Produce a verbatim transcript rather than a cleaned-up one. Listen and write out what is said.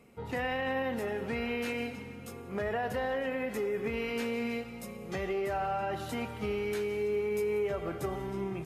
चैन भी मेरा दर्द भी मेरी आशिकी अब तुम